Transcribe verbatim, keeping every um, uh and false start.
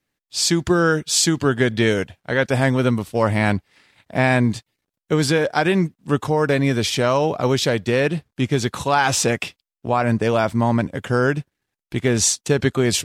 Super, super good dude. I got to hang with him beforehand. And it was a, I didn't record any of the show. I wish I did, because a classic Why Didn't They Laugh moment occurred, because typically it's